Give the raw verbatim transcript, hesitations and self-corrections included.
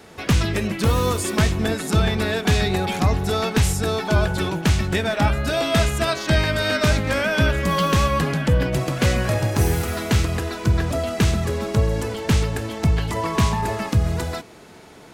In dus meint me zoine we ihr halt do so wat du über acht sa scheme like